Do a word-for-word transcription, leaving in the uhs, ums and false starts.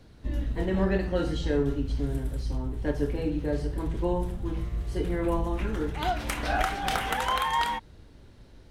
And then we're going to close the show with each doing a song. If that's okay, you guys are comfortable with sitting here a while longer? Or?